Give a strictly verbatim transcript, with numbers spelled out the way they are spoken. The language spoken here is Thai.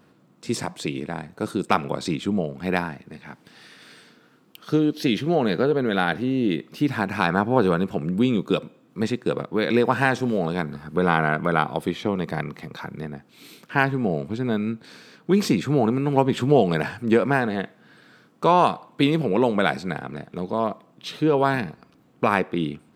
ที่ฉับสีได้ก็คือต่ำกว่าสี่ชั่วโมงให้ได้นะครับคือสี่ชั่วโมงเนี่ยก็จะเป็นเวลาที่ที่ท้าทายมากเพราะปัจจุบันนี้ผมวิ่งอยู่เกือบไม่ใช่เกือบเรียกว่าห้าชั่วโมงแล้วกันนะครับเวลาเวลา official ในการแข่งขันเนี่ยนะห้าชั่วโมงเพราะฉะนั้นวิ่งสี่ชั่วโมงนี่มันต้องลดอีกชั่วโมงเลยนะเยอะมากนะฮะก็ปีนี้ผมก็ลงไปหลายสนามแหละแล้วก็เชื่อว่าปลายปี